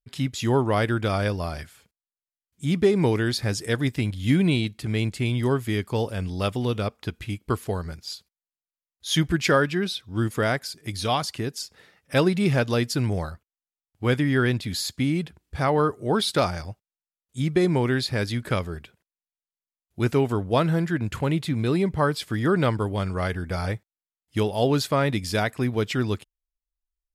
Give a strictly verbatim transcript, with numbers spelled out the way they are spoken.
keeps your ride or die alive. eBay Motors has everything you need to maintain your vehicle and level it up to peak performance. Superchargers, roof racks, exhaust kits, L E D headlights, and more. Whether you're into speed, power, or style, eBay Motors has you covered. With over one hundred twenty-two million parts for your number one ride or die, you'll always find exactly what you're looking for.